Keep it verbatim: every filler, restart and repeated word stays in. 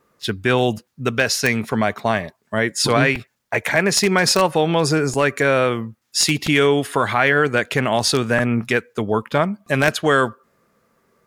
to build the best thing for my client, right? So mm-hmm. I, I kind of see myself almost as like a C T O for hire that can also then get the work done. And that's where